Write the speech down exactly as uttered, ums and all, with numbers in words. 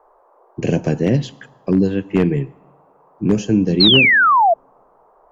Repetesc el desafiament: no se'n deriva